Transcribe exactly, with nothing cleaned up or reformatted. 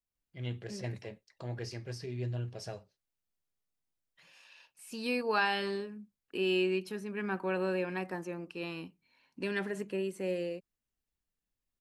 en el Mm. presente, como que siempre estoy viviendo en el pasado. Sí, yo igual, eh, de hecho, siempre me acuerdo de una canción que, de una frase que dice